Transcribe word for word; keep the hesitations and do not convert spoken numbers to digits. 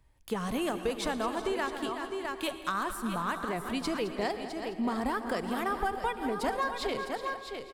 ક્યારેય અપેક્ષા નહોતી રાખી કે આ સ્માર્ટ રેફ્રિજરેટર મારા કરિયાણા પર પણ નજર રાખશે.